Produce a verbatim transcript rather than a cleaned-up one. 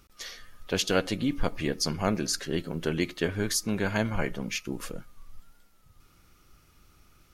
Das Strategiepapier zum Handelskrieg unterliegt der höchsten Geheimhaltungsstufe.